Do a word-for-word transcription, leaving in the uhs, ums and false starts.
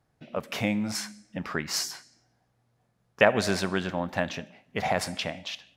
of kings and priests. That was his original intention. It hasn't changed.